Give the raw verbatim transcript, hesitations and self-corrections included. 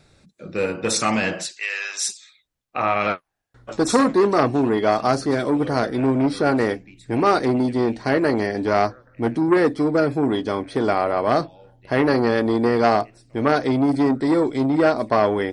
the the summit is uh the total tema မှုတွေကအာဆီယံဥက္ကဋ္ဌအင်ဒိုနီးရှားနဲ့မြန်မာအိမ်နီးချင်းထိုင်းနိုင်ငံအကြားမတူတဲ့ကြိုးပမ်းမှုတွေကြောင့်ဖြစ်လာတာပါထိုင်းနိုင်ငံအနေနဲ့ကမြန်မာအိမ်နီးချင်းတရုတ်အိန္ဒိယအပါအဝင်